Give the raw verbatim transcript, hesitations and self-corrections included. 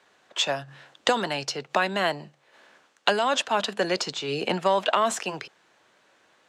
dominated by men. A large part of the liturgy involved asking people